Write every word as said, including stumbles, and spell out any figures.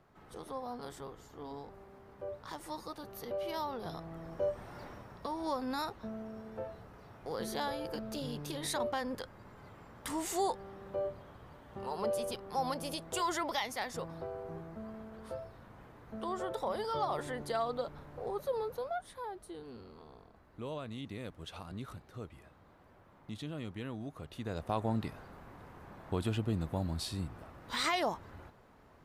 就做完了手术，还缝合的贼漂亮。而我呢，我像一个第一天上班的屠夫，磨磨唧唧，磨磨唧唧，就是不敢下手。都是同一个老师教的，我怎么这么差劲呢？罗婉，你一点也不差，你很特别，你身上有别人无可替代的发光点，我就是被你的光芒吸引的。还有，